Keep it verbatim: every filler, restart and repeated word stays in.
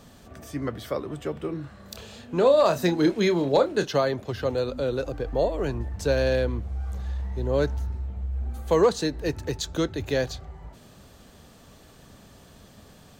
Did you maybe felt it was job done? No, I think we, we were wanting to try and push on a, a little bit more, and um, you know, it, for us, it, it it's good to get